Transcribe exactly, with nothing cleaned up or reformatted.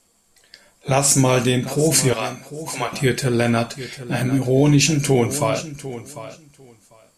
Lass mal den Profi ran, kommentierte Lennart in einem ironischen Tonfall.